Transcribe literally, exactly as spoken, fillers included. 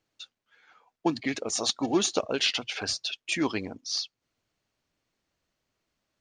und gilt als das größte Altstadtfest Thüringens.